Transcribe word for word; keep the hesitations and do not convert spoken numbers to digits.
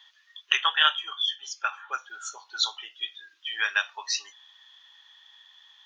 Les températures subissent parfois de fortes amplitudes dues à la proximité.